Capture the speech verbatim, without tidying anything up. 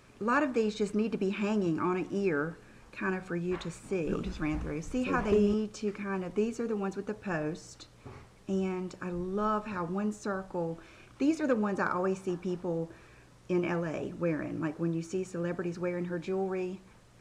A lot of these just need to be hanging on an ear, kind of for you to see. We'll just ran through. See so how they need to kind of, these are the ones with the post. And I love how one circle, these are the ones I always see people in L A wearing. Like when you see celebrities wearing her jewelry,